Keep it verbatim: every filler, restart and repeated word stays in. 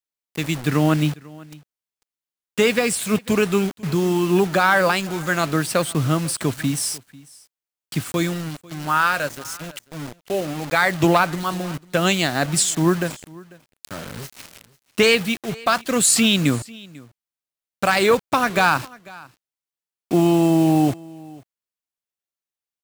teve drone, teve a estrutura do, do lugar lá em Governador Celso Ramos que eu fiz, que foi um, um aras, assim, tipo, um, pô, um lugar do lado de uma montanha absurda. Teve o patrocínio para eu pagar o